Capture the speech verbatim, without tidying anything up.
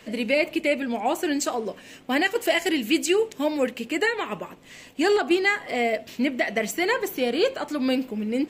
تدريبات كتاب المعاصر ان شاء الله، وهناخد في اخر الفيديو هوم ورك كده مع بعض. يلا بينا آه نبدا درسنا، بس يا ريت اطلب منكم ان